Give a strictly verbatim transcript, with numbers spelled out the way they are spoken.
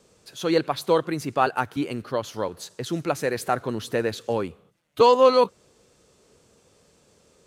Soy el pastor principal aquí en Crossroads. Es un placer estar con ustedes hoy. Todo lo